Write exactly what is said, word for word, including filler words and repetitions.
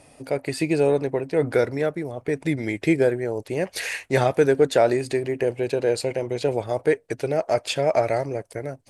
का किसी की जरूरत नहीं पड़ती। और गर्मियाँ भी वहाँ पे इतनी मीठी गर्मियाँ होती हैं। यहाँ पे देखो चालीस डिग्री टेम्परेचर, ऐसा टेम्परेचर, वहाँ पे इतना अच्छा आराम लगता है ना।